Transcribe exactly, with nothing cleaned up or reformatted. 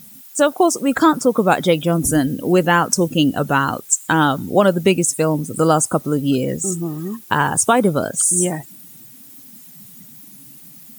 So, of course, we can't talk about Jake Johnson without talking about um, one of the biggest films of the last couple of years, mm-hmm. uh, Spider-Verse. Yes.